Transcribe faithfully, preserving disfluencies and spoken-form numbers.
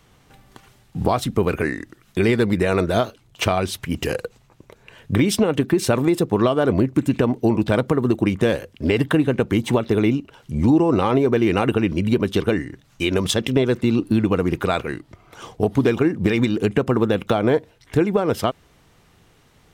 வாசிப்பவர்கள் Ilayathambi Dayananda, Charles Peter. Greece நாட்டுக்கு சர்வதேச பொருளாதார மீட்பு திட்டம் ஒன்று தரப்படுவது குறித்த நெருக்கடி கட்ட பேச்சுவார்த்தைகளில் யூரோ நாணய வலய நாடுகளின் நிதியமைச்சர்கள் இன்னும் சற்று நேரத்தில் ஈடுபடவிருக்கிறார்கள். ஒப்புதல்கள் விரைவில் எட்டப்படுவதற்கான தெளிவான சா